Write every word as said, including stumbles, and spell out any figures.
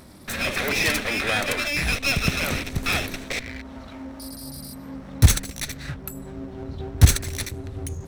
Push him and grab him.